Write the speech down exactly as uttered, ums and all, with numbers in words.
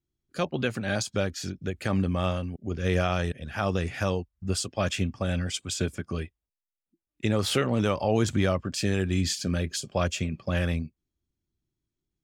A couple different aspects that come to mind with A I and how they help the supply chain planner specifically. You know, certainly there'll always be opportunities to make supply chain planning